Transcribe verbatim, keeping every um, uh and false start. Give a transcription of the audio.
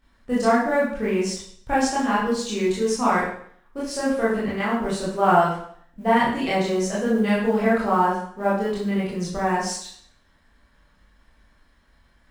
The dark-robed priest pressed the hapless Jew to his heart with so fervent an outburst of love that the edges of the noble haircloth rubbed the Dominican's breast.